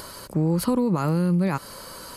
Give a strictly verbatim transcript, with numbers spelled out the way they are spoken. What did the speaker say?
서로 마음을